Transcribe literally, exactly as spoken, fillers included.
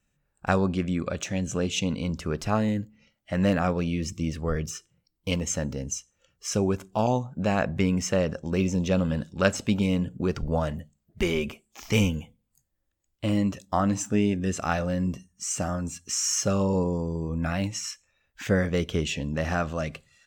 I will give you a translation into Italian, and then I will use these words in a sentence. So with all that being said, ladies and gentlemen, let's begin with one big thing. And honestly, this island sounds so nice for a vacation. They have like